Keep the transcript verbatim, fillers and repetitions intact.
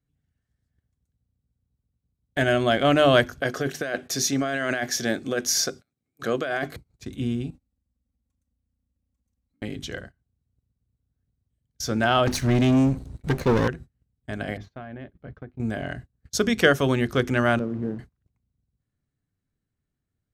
And then I'm like, oh no, I, I clicked that to C minor on accident. Let's go back to E major. So now it's reading the chord, and I assign it by clicking there. So be careful when you're clicking around over here.